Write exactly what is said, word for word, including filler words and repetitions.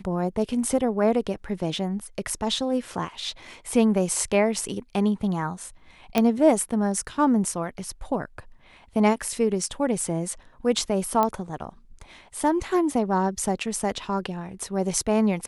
board, they consider where to get provisions, especially flesh, seeing they scarce eat anything else, and of this the most common sort is pork. The next food is tortoises, which they salt a little. Sometimes they rob such or such hog yards, where the Spaniards